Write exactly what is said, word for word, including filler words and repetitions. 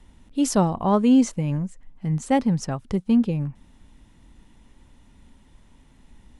He saw all these things and set himself to thinking.